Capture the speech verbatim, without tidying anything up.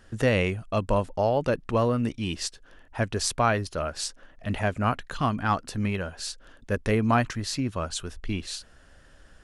They, above all that dwell in the east, have despised us, and have not come out to meet us, that they might receive us with peace.